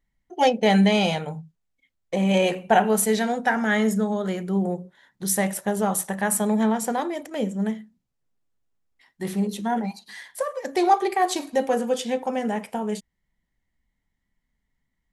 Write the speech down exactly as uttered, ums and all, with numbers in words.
Tô entendendo. É, para você já não tá mais no rolê do, do sexo casual, você tá caçando um relacionamento mesmo, né? Definitivamente. Sabe, tem um aplicativo que depois eu vou te recomendar que talvez